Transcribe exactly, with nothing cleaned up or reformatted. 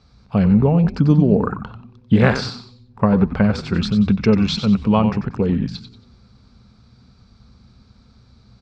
I am going to the Lord. Yes, cried the pastors and the judges and the philanthropic ladies.